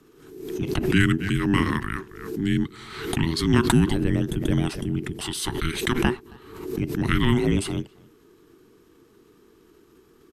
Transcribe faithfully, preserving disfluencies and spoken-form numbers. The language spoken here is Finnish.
mutta pienempiä määriä, niin kyllähän se näkyy tavallaan kokonaiskulutuksessa ehkäpä, mutta mä en aina halua